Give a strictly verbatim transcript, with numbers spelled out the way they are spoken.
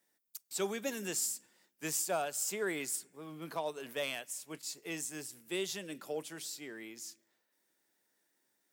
So we've been in this, this uh, series, what we've been called Advance, which is this vision and culture series